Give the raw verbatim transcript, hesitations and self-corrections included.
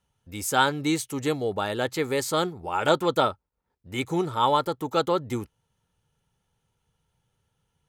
दिसान दीस तुजें मोबायलाचें वेसन वाडत वता, देखून हांव आतां तुका तो दिवं